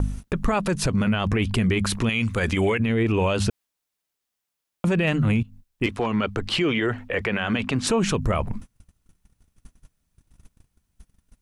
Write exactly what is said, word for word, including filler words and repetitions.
The profits of monopoly can be explained by the ordinary laws. Evidently, they form a peculiar economic and social problem.